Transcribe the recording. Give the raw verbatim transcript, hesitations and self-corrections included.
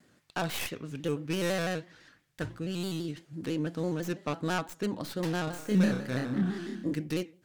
až v době takový, dejme tomu mezi patnáctým a osmnáctým rokem, kdy